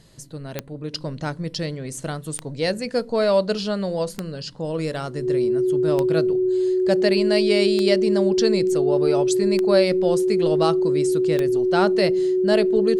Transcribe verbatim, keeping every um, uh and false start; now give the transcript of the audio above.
Na republičkom takmičenju iz francuskog jezika koje je održano u osnovnoj školi Rade Drinac u Beogradu. Katarina je i jedina učenica u ovoj opštini koja je postigla ovako visoke rezultate na republičkom